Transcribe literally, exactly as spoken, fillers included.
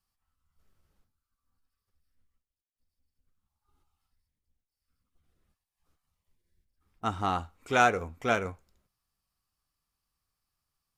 Ajá, claro, claro.